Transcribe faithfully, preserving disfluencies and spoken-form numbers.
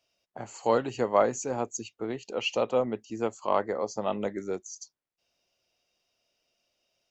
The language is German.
Erfreulicherweise hat sich Berichterstatter mit dieser Frage auseinandergesetzt.